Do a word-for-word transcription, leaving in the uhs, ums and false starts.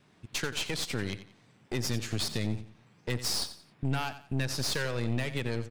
church history is interesting. It's not necessarily negative,